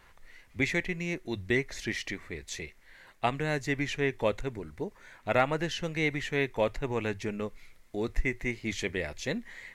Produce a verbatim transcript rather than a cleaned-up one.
বিষয়টি নিয়ে উদ্বেগ সৃষ্টি হয়েছে। আমরা আজ এ বিষয়ে কথা বলবো, আর আমাদের সঙ্গে এ বিষয়ে কথা বলার জন্য অতিথি হিসেবে আছেন